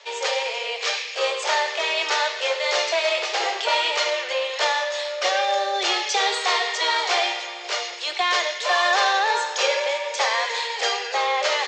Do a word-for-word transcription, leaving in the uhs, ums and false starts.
It's a game of give and take, carry love. No, you just have to wait. You gotta trust, give it time. Don't matter